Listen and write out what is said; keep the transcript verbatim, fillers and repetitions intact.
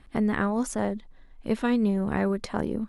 And the owl said, "If I knew, I would tell you."